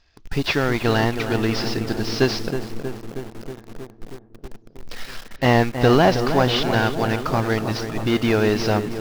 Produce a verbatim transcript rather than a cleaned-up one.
pituitary gland releases into the system. And the last question I want to cover in this video is um,